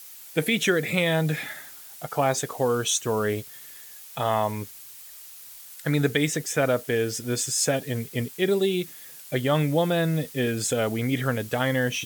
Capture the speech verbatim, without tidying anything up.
The feature at hand, a classic horror story. Um, I mean, the basic setup is this is set in, in Italy. A young woman is, uh, we meet her in a diner. She's